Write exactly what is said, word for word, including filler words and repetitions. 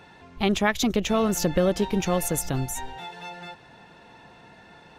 and traction control and stability control systems.